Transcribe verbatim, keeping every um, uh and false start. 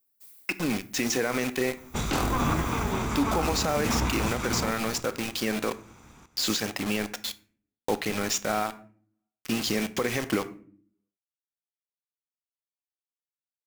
sinceramente, ¿tú cómo sabes que una persona no está fingiendo sus sentimientos? O que no está fingiendo, por ejemplo,